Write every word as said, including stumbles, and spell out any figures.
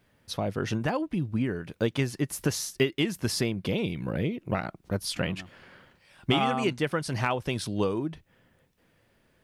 P S five version. That would be weird. Like, is it's the it is the same game, right? Wow, that's strange. Maybe um, there'll be a difference in how things load.